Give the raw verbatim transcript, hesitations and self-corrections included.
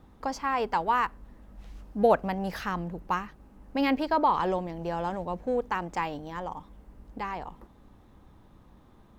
ก็ใช่แต่ว่าบทมันมีคำถูกปะไม่งั้นพี่ก็บอกอารมณ์อย่างเดียวแล้วหนูก็พูดตามใจอย่างเงี้ยหรอได้หรอ